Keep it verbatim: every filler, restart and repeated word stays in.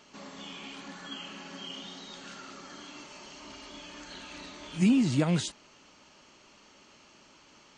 These youngsters